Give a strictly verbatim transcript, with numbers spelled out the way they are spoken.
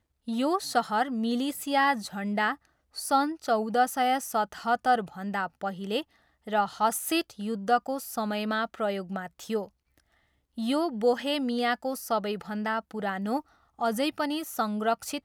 यो सहर मिलिसिया झन्डा सन् चौध सय सतहत्तरभन्दा पहिले र हस्सिट युद्धको समयमा प्रयोगमा थियो, यो बोहेमियाको सबैभन्दा पुरानो, अझै पनि संरक्षित